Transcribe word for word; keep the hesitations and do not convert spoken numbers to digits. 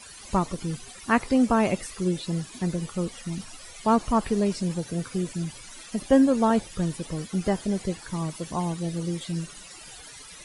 property, acting by exclusion and encroachment, while population was increasing, has been the life principle and definitive cause of all revolutions.